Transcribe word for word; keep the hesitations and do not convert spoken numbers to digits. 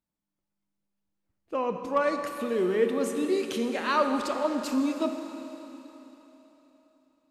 The brake fluid was leaking out onto the